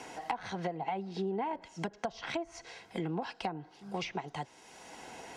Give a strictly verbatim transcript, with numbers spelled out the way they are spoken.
أخذ العينات بالتشخيص المحكم. واش معناتها؟